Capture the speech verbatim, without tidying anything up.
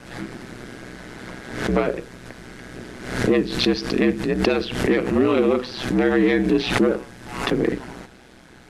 but it's just, it, it does, it really looks very indescript to me.